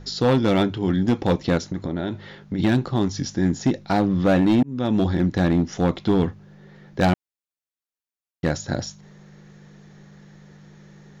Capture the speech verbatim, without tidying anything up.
سال دارن تولید پادکست میکنن، میگن کانسیستنسی اولین و مهمترین فاکتور در پادکست هست.